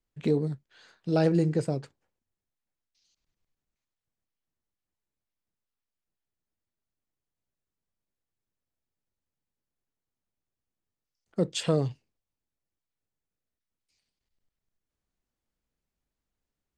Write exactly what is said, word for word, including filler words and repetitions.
किए हुए live link के साथ। अच्छा।